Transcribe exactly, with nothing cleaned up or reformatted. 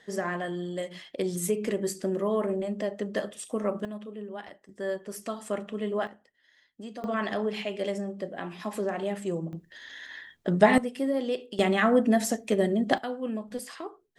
على ال- الذكر باستمرار، ان انت تبدأ تذكر ربنا طول الوقت، ت- تستغفر طول الوقت. دي طبعا اول حاجة لازم تبقى محافظ عليها في يومك. بعد كده ليه- يعني عود نفسك كده ان انت اول ما تصحى